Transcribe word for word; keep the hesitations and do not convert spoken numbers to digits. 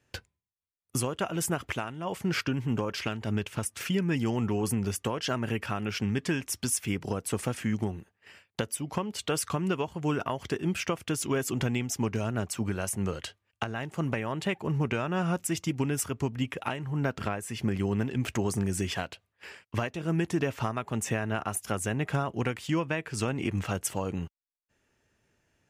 Sollte alles nach Plan laufen, stünden Deutschland damit fast vier Millionen Dosen des deutsch-amerikanischen Mittels bis Februar zur Verfügung. Dazu kommt, dass kommende Woche wohl auch der Impfstoff des U S-Unternehmens Moderna zugelassen wird. Allein von BioNTech und Moderna hat sich die Bundesrepublik hundertdreißig Millionen Impfdosen gesichert. Weitere Mittel der Pharmakonzerne AstraZeneca oder CureVac sollen ebenfalls folgen.